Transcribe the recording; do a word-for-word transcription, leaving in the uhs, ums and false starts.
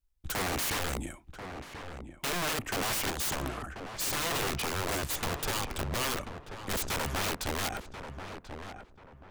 Totally showing you. Totally showing you. Unlike traditional sonar, salvage alerts go top to bottom instead of right to left.